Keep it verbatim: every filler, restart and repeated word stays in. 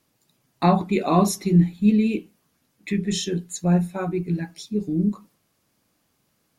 Auch die Austin-Healey-typische zweifarbige Lackierung